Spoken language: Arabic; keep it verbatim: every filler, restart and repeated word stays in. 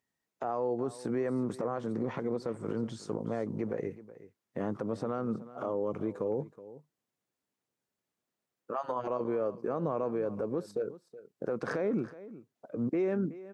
او بص بي ام بصراحه عشان تجيب حاجه مثلا في رينج السبعمية تجيبها ايه؟ يعني انت مثلا اوريك اهو. يا نهار ابيض، يا نهار ابيض، ده بص انت متخيل بي ام